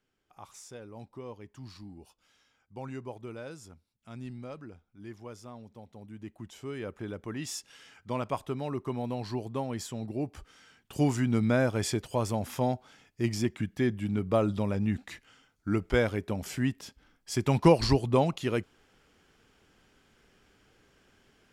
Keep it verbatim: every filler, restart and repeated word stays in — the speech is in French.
harcèle encore et toujours. Banlieue bordelaise, un immeuble, les voisins ont entendu des coups de feu et appelé la police. Dans l'appartement, le commandant Jourdan et son groupe trouvent une mère et ses trois enfants exécutés d'une balle dans la nuque. Le père est en fuite. C'est encore Jours qui récupère